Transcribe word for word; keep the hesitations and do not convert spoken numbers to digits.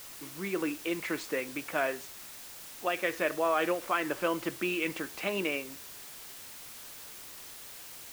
really interesting because, like I said, while I don't find the film to be entertaining,